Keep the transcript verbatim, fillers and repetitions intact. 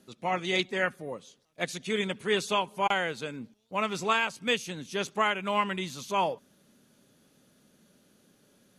as part of the eighth Air Force, executing the pre-assault fires in one of his last missions just prior to Normandy's assault.